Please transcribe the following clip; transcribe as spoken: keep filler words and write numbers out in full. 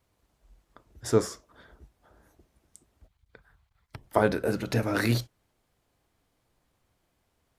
Ist das, weil, also der war richtig.